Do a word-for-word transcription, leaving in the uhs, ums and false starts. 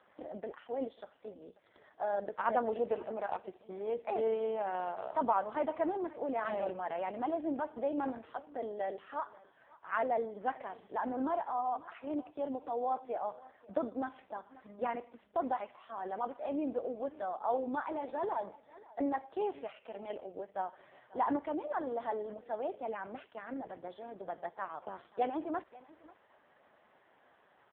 بالاحوال الشخصيه، عدم وجود الامرأة في السياسة. ايه طبعا، وهذا كمان مسؤولة عنه المرأة، يعني ما لازم بس دايما نحط الحق على الذكر، لانه المرأة احيانا كثير متواطئة ضد نفسها، يعني بتستضعف حالها، ما بتآمن بقوتها او ما لها جلد انها تكافح كرمال قوتها، لانه كمان هالمساواة اللي عم نحكي عنها بدها جهد وبدها تعب. يعني انت مثلا